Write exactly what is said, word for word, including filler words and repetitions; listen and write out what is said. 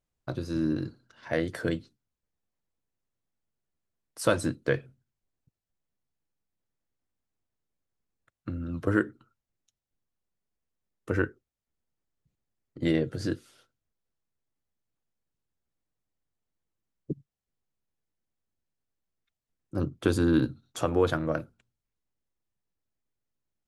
那就是还可以，算是对。嗯，不是，不是，也不是，那就是传播相关。